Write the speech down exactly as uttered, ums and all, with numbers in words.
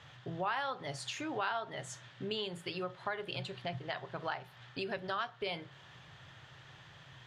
Wildness, true wildness, means that you are part of the interconnected network of life. That you have not been